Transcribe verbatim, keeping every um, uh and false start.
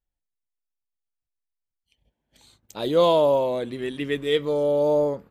Ah, io li, ve- li vedevo.